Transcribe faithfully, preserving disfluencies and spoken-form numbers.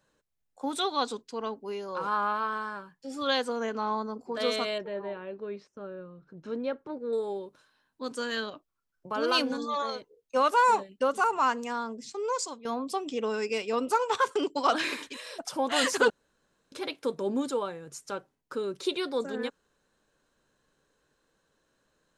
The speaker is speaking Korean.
고조가 좋더라고요. 아. 주술회전에 나오는 고조 네네네, 사투. 알고 있어요. 그 눈 예쁘고 맞아요. 눈이 무슨 말랐는데 여자 네. 여자 마냥 속눈썹이 엄청 길어요. 이게 연장받은 것 같아. 저도 진짜 캐릭터 너무 좋아해요. 진짜 그 키류도 눈 예